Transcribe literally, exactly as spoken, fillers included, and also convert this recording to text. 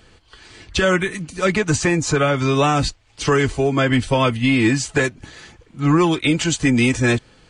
Jared, I get the sense that over the last three or four, maybe five years, that the real interest in the internet